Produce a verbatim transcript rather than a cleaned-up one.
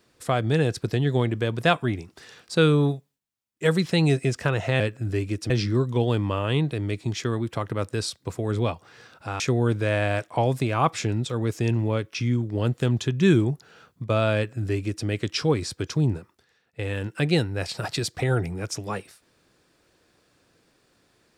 five minutes, but then you're going to bed without reading. So everything is, is kind of had, they get to, as your goal in mind, and making sure, we've talked about this before as well, uh, sure that all the options are within what you want them to do, but they get to make a choice between them. And again, that's not just parenting, that's life.